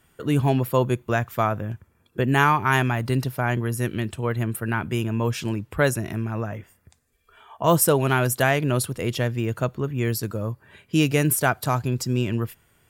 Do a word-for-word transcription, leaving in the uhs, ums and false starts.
homophobic black father, but now I am identifying resentment toward him for not being emotionally present in my life. Also, when I was diagnosed with H I V a couple of years ago, he again stopped talking to me and refused